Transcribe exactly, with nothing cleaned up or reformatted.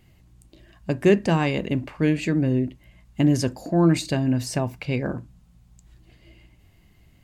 A good diet improves your mood and is a cornerstone of self-care.